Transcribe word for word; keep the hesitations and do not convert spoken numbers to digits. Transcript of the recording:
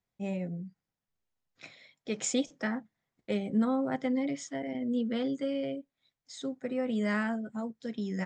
em, que exista, eh, no va a tener ese nivel de superioridad, autoridad